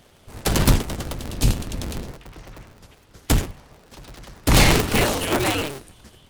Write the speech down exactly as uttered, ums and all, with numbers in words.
Kills remaining.